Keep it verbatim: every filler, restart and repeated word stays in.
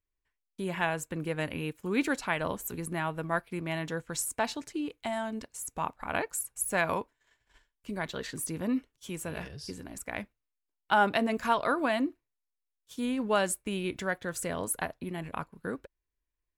He has been given a Fluidra title, so he's now the marketing manager for specialty and spa products. So congratulations, Stephen. He's a he he's a nice guy. Um, and then Kyle Irwin, he was the director of sales at United Aqua Group.